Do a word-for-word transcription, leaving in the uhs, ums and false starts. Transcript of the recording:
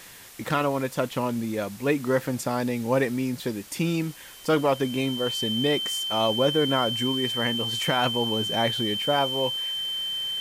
We kind of want to touch on the uh, Blake Griffin signing, what it means for the team. Talk about the game versus the Knicks, uh, whether or not Julius Randle's travel was actually a travel.